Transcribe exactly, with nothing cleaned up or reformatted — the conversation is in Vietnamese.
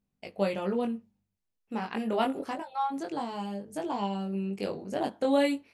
tại quầy đó luôn. Mà ăn đồ ăn cũng khá là ngon, rất là rất là, kiểu, rất là tươi.